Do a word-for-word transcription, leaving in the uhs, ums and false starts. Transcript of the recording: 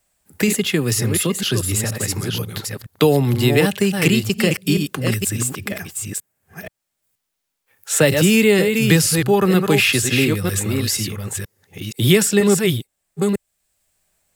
тысяча восемьсот шестьдесят восьмой год. Том девятый. Критика и публицистика. Сатире бесспорно посчастливилась на Руси. Если мы